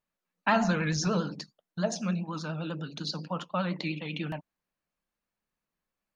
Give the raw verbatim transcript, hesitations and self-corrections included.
As a result, less money was available to support quality radio networks.